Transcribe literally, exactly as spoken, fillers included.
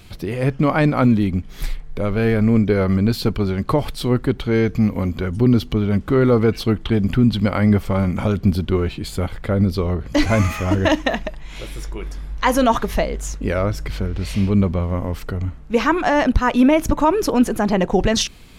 Er hätte nur ein Anliegen. Da wäre ja nun der Ministerpräsident Koch zurückgetreten und der Bundespräsident Köhler wird zurücktreten. Tun Sie mir einen Gefallen, halten Sie durch. Ich sage, keine Sorge, keine Frage. Das ist gut. Also noch gefällt's. Ja, es gefällt. Das ist eine wunderbare Aufgabe. Wir haben äh, ein paar E-Mails bekommen zu uns ins Antenne Koblenz.